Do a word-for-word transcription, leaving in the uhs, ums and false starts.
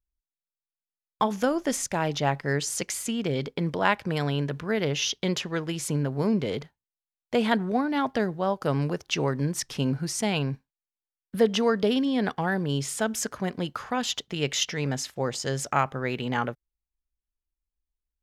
Although the skyjackers succeeded in blackmailing the British into releasing the wounded, they had worn out their welcome with Jordan's King Hussein. The Jordanian army subsequently crushed the extremist forces operating out of